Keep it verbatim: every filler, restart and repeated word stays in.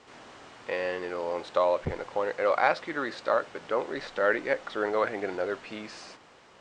and it'll install up here in the corner. It'll ask you to restart, but don't restart it yet, because we're going to go ahead and get another piece